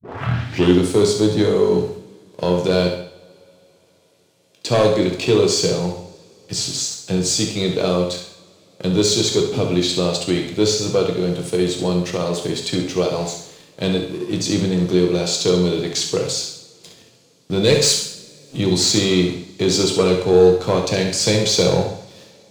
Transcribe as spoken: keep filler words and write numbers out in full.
drew the first video of that targeted killer cell it's, and it's seeking it out. And this just got published last week. This is about to go into phase one trials, phase two trials, and it, it's even in glioblastoma that express. The next you'll see is this what I call CAR tank, same cell,